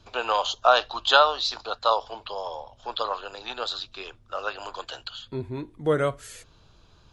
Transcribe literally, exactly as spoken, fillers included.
siempre nos ha escuchado y siempre ha estado junto, junto a los rionegrinos, así que la verdad que muy contentos. Uh-huh. Bueno...